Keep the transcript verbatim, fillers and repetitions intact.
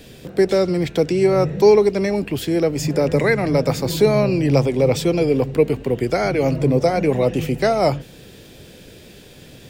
Carpeta administrativa, todo lo que tenemos, inclusive la visita a terreno, en la tasación y las declaraciones de los propios propietarios ante notarios ratificadas.